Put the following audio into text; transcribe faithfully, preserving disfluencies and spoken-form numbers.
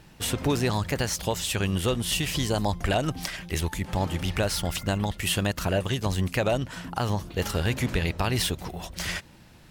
se poser en catastrophe sur une zone suffisamment plane. Les occupants du biplace ont finalement pu se mettre à l'abri dans une cabane avant d'être récupérés par les secours.